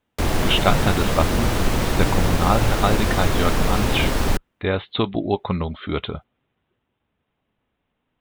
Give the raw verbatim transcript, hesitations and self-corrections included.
Gestalter des Wappens ist der Kommunalheraldiker Jörg Mantzsch, der es zur Beurkundung führte.